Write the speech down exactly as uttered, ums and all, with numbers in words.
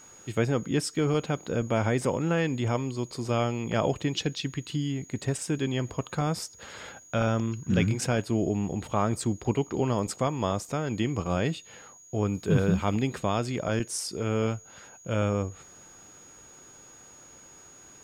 ich weiß nicht, ob ihr es gehört habt, äh, bei Heise Online, die haben sozusagen ja auch den ChatGPT getestet in ihrem Podcast. Ähm, mhm. Da ging es halt so um, um Fragen zu Product-Owner und Scrum Master in dem Bereich und äh, mhm. haben den quasi als äh, äh,